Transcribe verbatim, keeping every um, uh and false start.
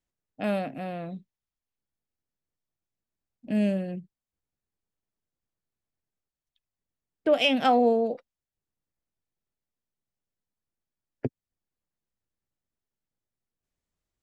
อืมอืมอืมตัวเองเอา